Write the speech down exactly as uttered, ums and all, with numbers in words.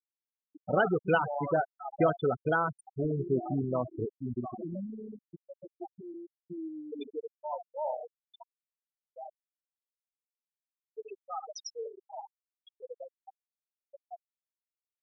Radio Classica, chiocciola class punto it il nostro indirizzo.